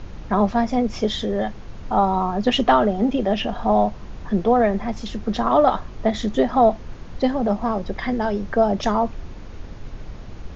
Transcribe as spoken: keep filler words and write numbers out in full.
然后发现其实呃就是到年底的时候，很多人他其实不招了，但是最后最后的话我就看到一个招